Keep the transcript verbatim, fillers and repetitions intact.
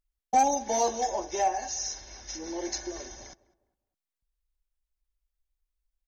full bottle of gas will not explode.